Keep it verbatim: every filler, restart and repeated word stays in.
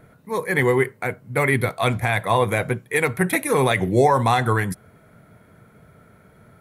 Well, anyway, we I don't need to unpack all of that, but in a particular, like, warmongering